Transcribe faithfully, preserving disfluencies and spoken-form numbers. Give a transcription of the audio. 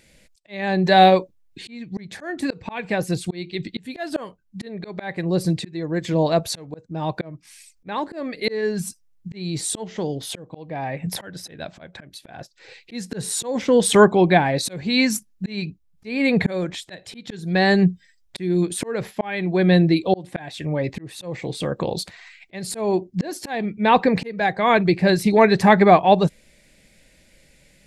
And uh, he returned to the podcast this week. If, if you guys don't didn't go back and listen to the original episode with Malcolm, Malcolm is the social circle guy. It's hard to say that five times fast. He's the social circle guy. So he's the dating coach that teaches men to sort of find women the old-fashioned way through social circles. And so this time Malcolm came back on because he wanted to talk about all the